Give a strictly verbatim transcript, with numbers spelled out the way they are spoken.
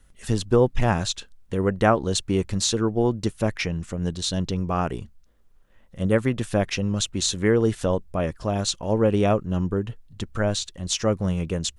If his bill passed, there would doubtless be a considerable defection from the dissenting body, and every defection must be severely felt by a class already outnumbered, depressed, and struggling against